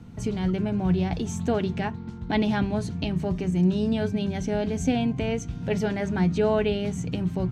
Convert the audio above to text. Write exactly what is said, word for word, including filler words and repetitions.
Nacional de Memoria Histórica manejamos enfoques de niños, niñas y adolescentes, personas mayores, enfoques